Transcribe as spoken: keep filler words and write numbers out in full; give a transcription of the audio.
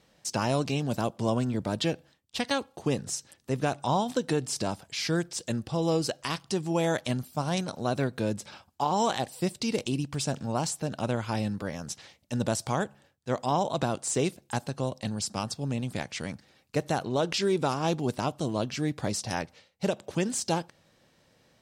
Style game without blowing your budget? Check out Quince. They've got all the good stuff, shirts and polos, activewear, and fine leather goods, all at fifty to eighty percent less than other high-end brands. And the best part? They're all about safe, ethical, and responsible manufacturing. Get that luxury vibe without the luxury price tag. Hit up quince dot com.